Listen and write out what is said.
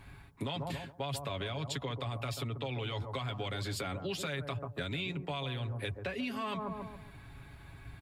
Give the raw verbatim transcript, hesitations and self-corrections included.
No, vastaavia otsikoitahan tässä nyt ollut jo kahden vuoden sisään useita ja niin paljon, että ihan